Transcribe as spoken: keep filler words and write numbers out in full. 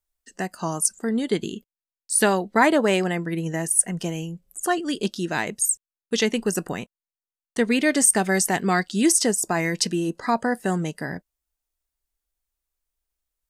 that calls for nudity. So right away when I'm reading this, I'm getting slightly icky vibes, which I think was the point. The reader discovers that Mark used to aspire to be a proper filmmaker.